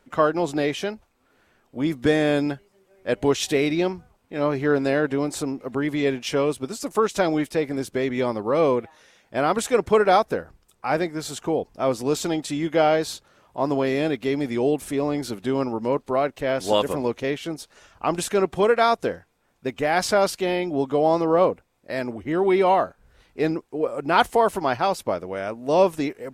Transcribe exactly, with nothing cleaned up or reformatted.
Cardinals Nation. We've been at Busch Stadium, you know, here and there doing some abbreviated shows, but this is the first time we've taken this baby on the road, and I'm just going to put it out there. I think this is cool. I was listening to you guys on the way in. It gave me the old feelings of doing remote broadcasts at different locations. I'm just going to put it out there. The Gas House Gang will go on the road, and here we are. In not far from my house, by the way. I love the